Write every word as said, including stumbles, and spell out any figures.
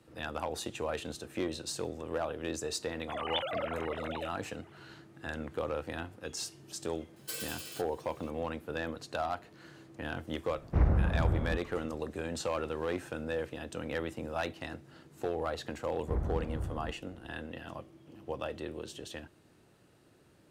Now the whole situation's diffused. It's still, the reality of it is they're standing on a rock in the middle of the Indian Ocean, and got a, you know, it's still, you know, four o'clock in the morning for them. It's dark. You know, you've got, you know, Alvi Medica in the lagoon side of the reef, and they're, you know, doing everything they can for race control of reporting information. And you know, like, what they did was just, you know,